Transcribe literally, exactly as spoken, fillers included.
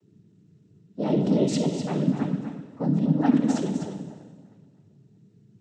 La Iglesia es la verdad. Continúa creciendo.